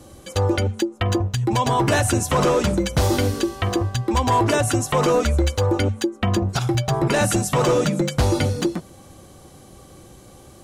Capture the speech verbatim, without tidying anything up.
More more blessings follow you. More more blessings follow you. Blessings follow you.